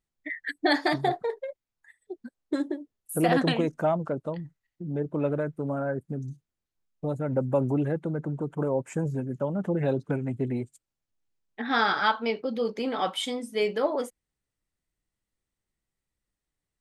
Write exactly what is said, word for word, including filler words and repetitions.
चलो मैं तुमको एक काम करता हूँ, मेरे को लग रहा है तुम्हारा इसमें थोड़ा सा डब्बा गुल है, तो मैं तुमको थोड़े ऑप्शंस दे देता हूँ ना, थोड़ी हेल्प करने के लिए। हाँ, आप मेरे को दो तीन ऑप्शंस दे दो।